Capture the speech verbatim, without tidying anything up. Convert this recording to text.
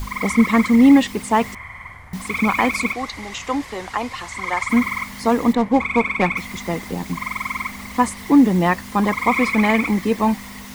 dessen pantomimisch gezeigt sich nur allzu gut in den Stummfilm einpassen lassen, soll unter Hochdruck fertiggestellt werden. Fast unbemerkt von der professionellen Umgebung